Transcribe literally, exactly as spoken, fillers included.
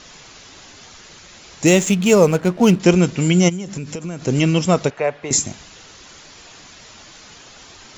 Ты офигела? На какой интернет? У меня нет интернета. Мне нужна такая песня.